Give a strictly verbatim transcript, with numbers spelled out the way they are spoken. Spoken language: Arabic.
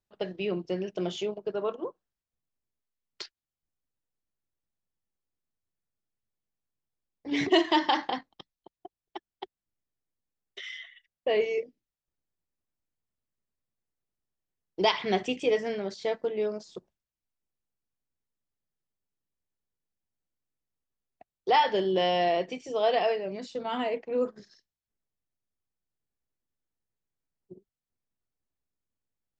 اختك بيهم تنزل تمشيهم كده برضو؟ طيب. لا احنا تيتي لازم نمشيها كل يوم الصبح. لا ده ال- تيتي صغيرة قوي، لو مشي معاها ياكلوا.